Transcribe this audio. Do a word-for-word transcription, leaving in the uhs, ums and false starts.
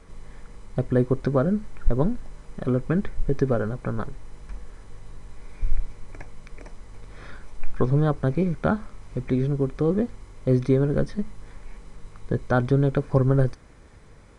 Apply করতে পারেন এবং অ্যালটমেন্ট পেতে পারেন আপনার নামে। প্রথমে আপনাকে একটা অ্যাপ্লিকেশন করতে হবে এসডিএম এর কাছে, তো তার জন্য একটা ফরম্যাট আছে,